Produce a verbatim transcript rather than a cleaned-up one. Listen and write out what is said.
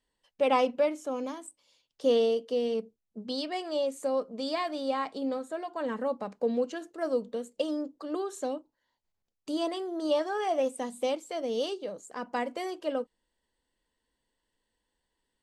Pero hay personas que que viven eso día a día, y no solo con la ropa, con muchos productos, e incluso tienen miedo de deshacerse de ellos, aparte de que lo